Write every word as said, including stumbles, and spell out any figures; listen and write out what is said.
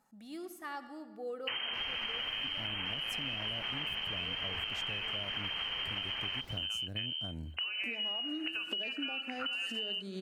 Biusagu Bodo ein nationaler Impfplan aufgestellt werden, kündigte die Kanzlerin an. Wir haben Berechenbarkeit für die